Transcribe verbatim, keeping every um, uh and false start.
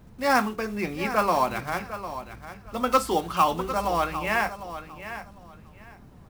เนี่ยมึงเป็นอย่างนี้ตลอดอะฮะแล้วมันก็สวมเขามึงตลอดอย่างเงี้ย